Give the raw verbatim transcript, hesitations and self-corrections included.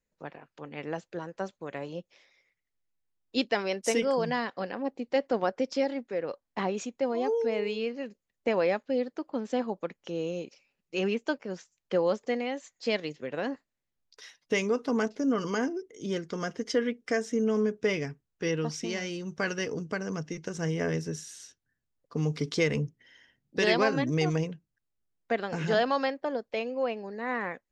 para poner las plantas por ahí. Y también Sí, tengo como, una, una matita de tomate cherry, pero ahí sí te voy a uh, pedir, te voy a pedir tu consejo porque he visto que, us- que vos tenés cherries, ¿verdad? tengo tomate normal y el tomate cherry casi no me pega, pero sí Ajá. hay un par de, un par de matitas ahí a veces como que quieren. Yo Pero de igual, me momento, imagino. perdón, yo de Ajá. momento lo tengo en una